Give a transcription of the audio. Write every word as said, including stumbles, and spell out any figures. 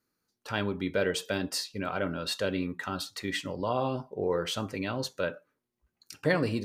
time would be better spent, you know, I don't know, studying constitutional law or something else. But apparently he